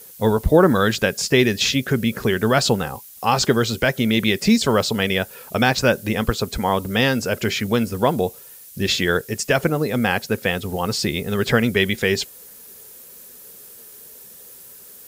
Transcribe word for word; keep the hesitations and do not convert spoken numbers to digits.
A report emerged that stated she could be cleared to wrestle now. Asuka versus Becky may be a tease for WrestleMania, a match that the Empress of Tomorrow demands after she wins the Rumble this year. It's definitely a match that fans would want to see, and the returning babyface